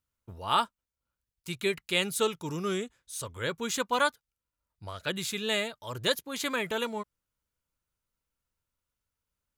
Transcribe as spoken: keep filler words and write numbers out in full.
व्वा, ticket cancel करूनय सगळे पयशे परत? म्हाका दिशिल्लें अर्देच पयशे मेळटले म्हूण.